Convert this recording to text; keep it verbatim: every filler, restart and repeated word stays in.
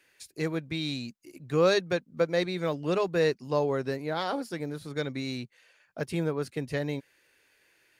It would be good, but but maybe even a little bit lower than, you know, I was thinking this was gonna be a team that was contending